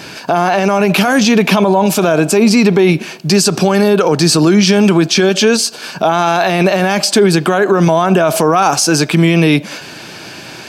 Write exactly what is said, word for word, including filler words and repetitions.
Uh, and I'd encourage you to come along for that. It's easy to be disappointed or disillusioned with churches, uh, and, and Acts two is a great reminder for us as a community